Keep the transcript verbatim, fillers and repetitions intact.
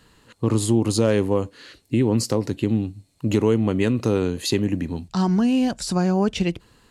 Рзу Рзаева, и он стал таким героем момента, всеми любимым. А мы, в свою очередь,